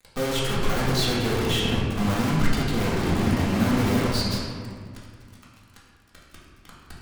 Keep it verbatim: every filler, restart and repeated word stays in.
Search for private circulation on any particular room and nothing else.